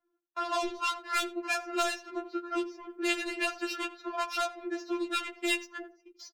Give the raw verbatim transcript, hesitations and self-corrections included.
Darauf haben wir Leistungen zu kürzen, wäre der erste Schritt zum Abschaffen des Solidaritätsprinzips.